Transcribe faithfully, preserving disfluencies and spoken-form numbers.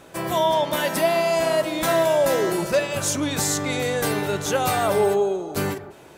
For my daddy, oh, there's whiskey in the jar, oh.